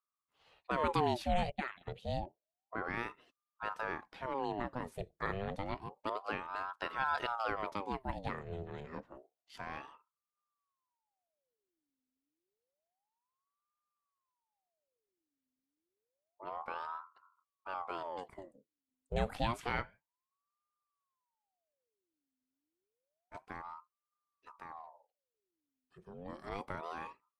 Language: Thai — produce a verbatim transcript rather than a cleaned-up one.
มันมันต้องมีชื่ออย่างนะพี่มันจะถ้ามันมีมากกว่าสิบอันมันจะเรียกอีกอย่างนึงแต่ถ้ามันติดอยู่มันจะเรียกว่าอย่างหนึ่งเลยครับผมใช่มันเป็นมันเป็นนี่คือนิวเคลียสครับอะตอมอะตอมอะตอมอะไรตัวนี้